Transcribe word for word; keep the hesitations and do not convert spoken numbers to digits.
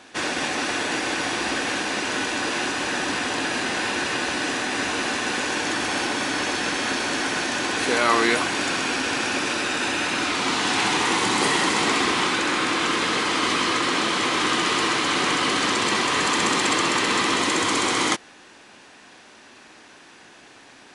Carrier.